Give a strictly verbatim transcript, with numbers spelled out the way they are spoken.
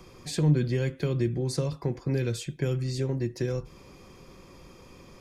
La fonction de directeur des beaux-arts comprenait la supervision des théâtres.